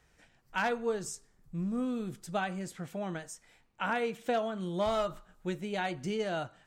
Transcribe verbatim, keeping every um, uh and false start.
I was moved by his performance. I fell in love with the idea